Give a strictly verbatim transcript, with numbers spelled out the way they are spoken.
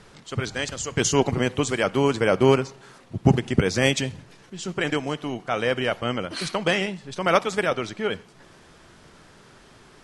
Senhor presidente, na sua pessoa, cumprimento todos os vereadores, vereadoras, o público aqui presente. Me surpreendeu muito o Caleb e a Pâmela. Vocês estão bem, hein? Vocês estão melhor que os vereadores aqui, ué?